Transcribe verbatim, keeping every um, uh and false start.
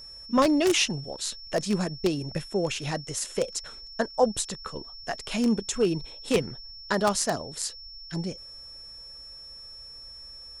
My notion was that you had been, before she had this fit, an obstacle that came between him and ourselves and it.